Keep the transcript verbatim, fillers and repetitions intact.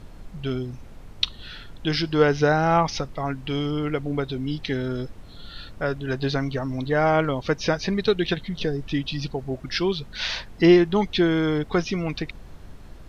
de, de jeux de hasard, ça parle de la bombe atomique, euh, de la Deuxième Guerre mondiale. En fait, c'est, un, c'est une méthode de calcul qui a été utilisée pour beaucoup de choses. Et donc, euh, Quasi Monte